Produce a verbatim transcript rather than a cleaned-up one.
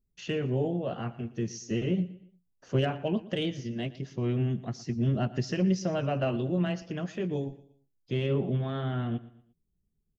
chegou a acontecer foi a Apollo treze, né? Que foi um- a segunda, a terceira missão levada à Lua, mas que não chegou. Porque uma,